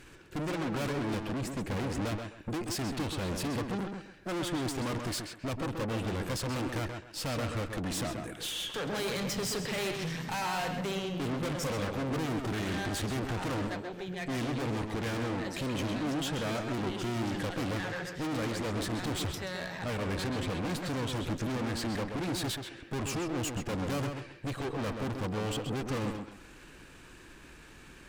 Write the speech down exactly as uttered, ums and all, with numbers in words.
tendrá lugar en la turística isla de Sentosa, en Singapur, anunció este martes la portavoz de la Casa Blanca, Sarah Huckabee Sanders. El lugar para la cumbre entre el presidente Trump y el líder norcoreano Kim Jong-un será el Hotel Capella en la isla de Sentosa. Agradecemos a nuestros anfitriones singapurenses por su hospitalidad, dijo la portavoz de Trump.